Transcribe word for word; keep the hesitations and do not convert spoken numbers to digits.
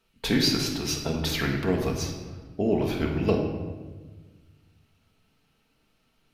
two sisters and three brothers, all of whom love